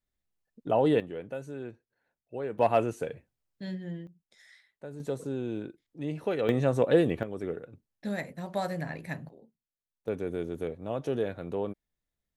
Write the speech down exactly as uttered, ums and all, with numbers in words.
老演员，但是我也不知道他是谁。嗯哼，但是就是你会有印象说，哎，你看过这个人？对，然后不知道在哪里看过。对对对对对，然后就连很多